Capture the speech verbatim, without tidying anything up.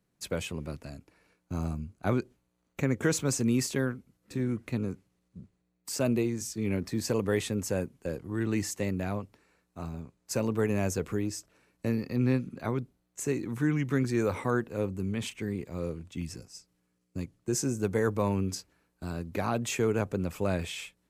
special about that. Um, I was kind of Christmas and Easter, two kind of Sundays, you know, two celebrations that, that really stand out, uh, celebrating as a priest. And, and then I would say it really brings you to the heart of the mystery of Jesus. Like, this is the bare bones. Uh, God showed up in the flesh